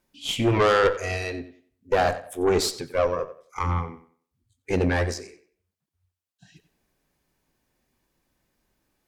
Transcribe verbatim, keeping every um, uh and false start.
humor and that voice develop um, in the magazine.